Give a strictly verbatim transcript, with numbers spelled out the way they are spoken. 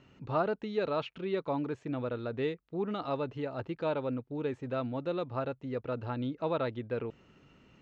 ಭಾರತೀಯ ರಾಷ್ಟ್ರೀಯ ಕಾಂಗ್ರೆಸ್ಸಿನವರಲ್ಲದೆ ಪೂರ್ಣ ಅವಧಿಯ ಅಧಿಕಾರವನ್ನು ಪೂರೈಸಿದ ಮೊದಲ ಭಾರತೀಯ ಪ್ರಧಾನಿ ಅವರಾಗಿದ್ದರು.